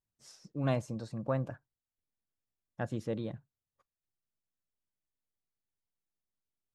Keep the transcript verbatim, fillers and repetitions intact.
Una de ciento cincuenta. Así sería.